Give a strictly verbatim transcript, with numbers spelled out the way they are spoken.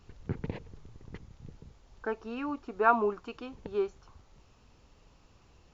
какие у тебя мультики есть